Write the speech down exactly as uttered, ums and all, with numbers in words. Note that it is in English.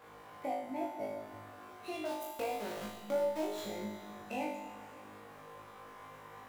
Step method. Table scheduling, rotation, and